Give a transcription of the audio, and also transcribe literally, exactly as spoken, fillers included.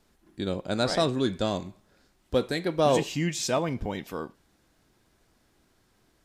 You know, and that right. sounds really dumb. But think about... It's a huge selling point for